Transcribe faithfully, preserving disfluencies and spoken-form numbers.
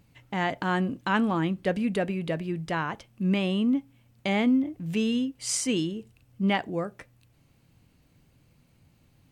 at on online, w w w dot maine n v c network